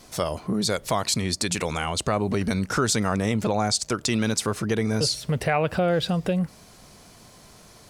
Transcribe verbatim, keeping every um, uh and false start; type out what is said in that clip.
who's at Fox News Digital now, has probably been cursing our name for the last thirteen minutes for forgetting this. This Metallica or something?